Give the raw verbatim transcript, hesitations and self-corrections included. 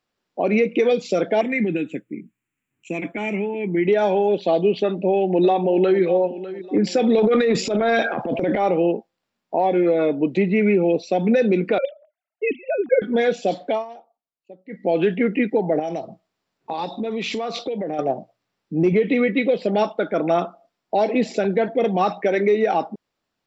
और ये केवल सरकार नहीं बदल सकती। सरकार हो, मीडिया हो, साधु संत हो, मुल्ला मौलवी हो, इन सब लोगों ने इस समय, पत्रकार हो और बुद्धिजीवी हो, सबने मिलकर इस संकट में सबका सबकी पॉजिटिविटी को बढ़ाना, आत्मविश्वास को बढ़ाना, निगेटिविटी को समाप्त करना और इस संकट पर मात करेंगे, ये आत्म